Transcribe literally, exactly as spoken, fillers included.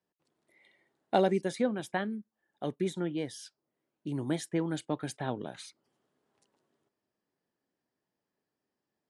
A l'habitació on estan, el pis no hi és, i només té unes poques taules.